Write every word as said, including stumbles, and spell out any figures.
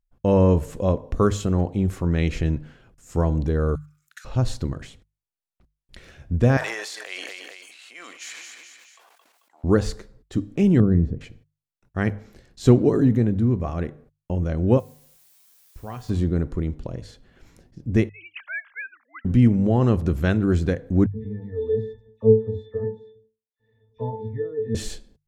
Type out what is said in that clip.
of uh, personal information from their customers. That is a, a huge risk to any organization, right? So what are you going to do about it on that? What process you're going to put in place? They be one of the vendors that would be on your list of concerns. Well, here is